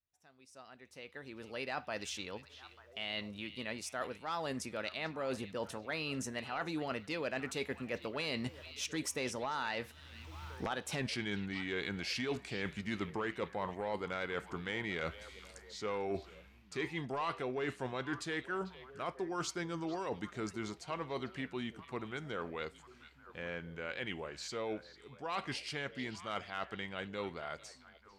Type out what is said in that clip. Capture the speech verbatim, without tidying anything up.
Time we saw Undertaker, he was laid out by the Shield, and you you know you start with Rollins, you go to Ambrose, you build to Reigns, and then however you want to do it, Undertaker can get the win, streak stays alive. A lot of tension in the uh, in the Shield camp. You do the breakup on Raw the night after Mania, so taking Brock away from Undertaker, not the worst thing in the world, because there's a ton of other people you could put him in there with. And uh, anyway, so Brock as champion's not happening. I know that.